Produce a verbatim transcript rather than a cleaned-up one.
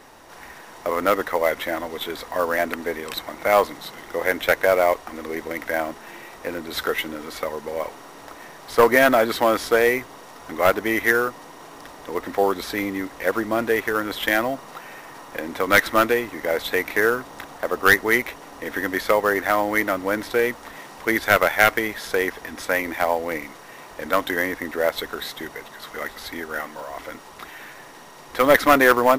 of another collab channel, which is Our Random Videos one thousand. So go ahead and check that out. I'm going to leave a link down in the description in the cellar below. So again, I just want to say I'm glad to be here. I'm looking forward to seeing you every Monday here on this channel. And until next Monday, you guys take care. Have a great week. And if you're going to be celebrating Halloween on Wednesday, please have a happy, safe, and sane Halloween. And don't do anything drastic or stupid, because we like to see you around more often. Until next Monday, everyone.